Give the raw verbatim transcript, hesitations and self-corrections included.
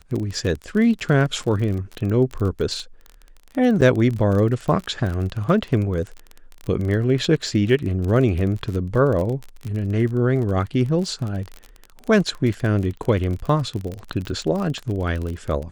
that we set three traps for him to no purpose, and that we borrowed a foxhound to hunt him with, but merely succeeded in running him to the burrow in a neighboring rocky hillside, whence we found it quite impossible to dislodge the wily fellow.